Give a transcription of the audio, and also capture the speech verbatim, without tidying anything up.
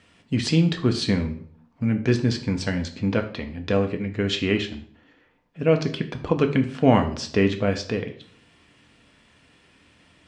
You seem to assume when a business concern is conducting a delicate negotiation, it ought to keep the public informed stage by stage.